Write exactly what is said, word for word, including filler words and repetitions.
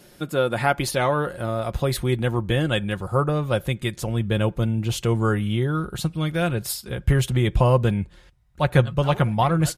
It's uh, the Happiest Hour, uh, a place we had never been, I'd never heard of. I think it's only been open just over a year or something like that. It's, it appears to be a pub and like a, but like a modernist